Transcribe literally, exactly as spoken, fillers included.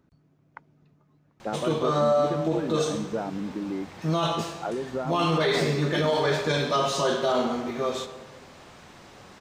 Da to, uh, put the, not one way, you can always turn it upside down because